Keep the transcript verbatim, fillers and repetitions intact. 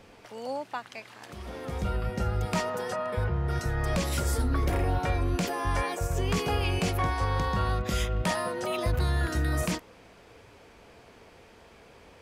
Aku pakai kali.